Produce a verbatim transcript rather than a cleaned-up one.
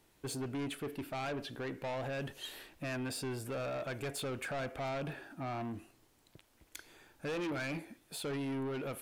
This is the B H fifty-five. It's a great ball head, and this is the a Getzo tripod. Um, anyway, so you would uh,